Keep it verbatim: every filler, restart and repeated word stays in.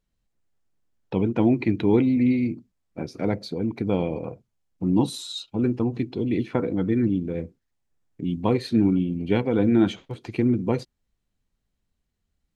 طب انت ممكن تقول لي، اسالك سؤال كده في النص، هل انت ممكن تقول لي ايه الفرق ما بين ال- البايثون والجافا؟ لان انا شفت كلمه بايثون